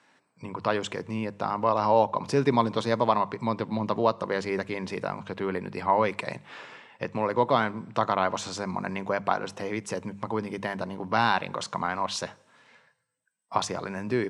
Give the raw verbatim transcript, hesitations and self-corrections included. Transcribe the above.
niin kuin tajuskin, että niin, että tämä voi olla ihan ok, mutta silti mä olin tosi epävarma monta, monta vuotta vielä siitäkin, siitä onko se tyyli nyt ihan oikein. Että mulla oli koko ajan takaraivossa semmoinen niin kuin epäilys, että hei vitsi, että nyt mä kuitenkin teen tämän niin kuin väärin, koska mä en ole se asiallinen tyyppi.